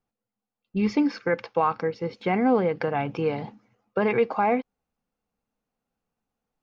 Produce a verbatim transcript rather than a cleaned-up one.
Using script blockers is generally a good idea, but it requires